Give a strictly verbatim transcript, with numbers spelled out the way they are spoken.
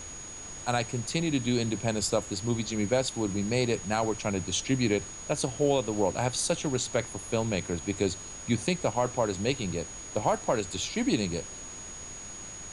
and I continue to do independent stuff. This movie, Jimmy Veswood, we made it. Now we're trying to distribute it. That's a whole other world. I have such a respect for filmmakers because you think the hard part is making it. The hard part is distributing it.